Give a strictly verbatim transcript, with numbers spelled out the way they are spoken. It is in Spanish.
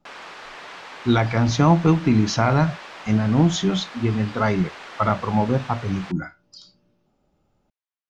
La canción fue utilizada en anuncios y en el tráiler para promover la película.